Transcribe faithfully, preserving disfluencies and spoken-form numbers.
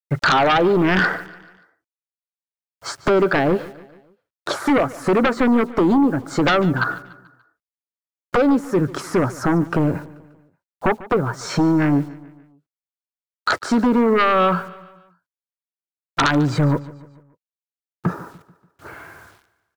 かわいいね。知っているかい？キスはする場所によって意味が違うんだ。手にするキスは尊敬、ほっぺは親愛、唇は愛情。